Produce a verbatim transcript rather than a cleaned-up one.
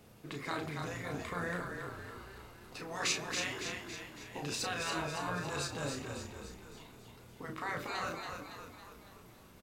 to kind of be big in prayer, to worship me, and to say that I honor this day. We pray, Father,